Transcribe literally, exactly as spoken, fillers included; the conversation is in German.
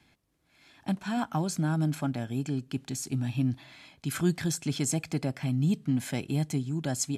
Ein paar Ausnahmen von der Regel gibt es immerhin. Die frühchristliche Sekte der Kainiten verehrte Judas wie